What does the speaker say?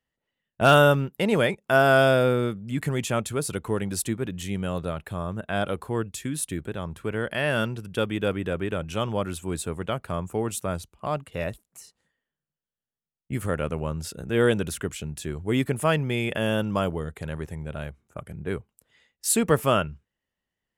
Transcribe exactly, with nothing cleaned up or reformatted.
Um, anyway, uh, you can reach out to us at according to stupid at gmail dot com, at accord to stupid on Twitter, and the www.johnwatersvoiceover.com forward slash podcast. You've heard other ones. They're in the description, too, where you can find me and my work and everything that I fucking do. Super fun.